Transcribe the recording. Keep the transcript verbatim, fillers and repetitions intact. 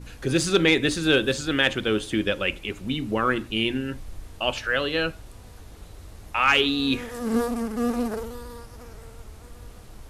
Because this is a this is a this is a match with those two that, like, if we weren't in Australia, I